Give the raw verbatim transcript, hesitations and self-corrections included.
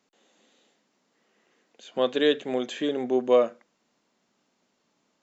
смотреть мультфильм буба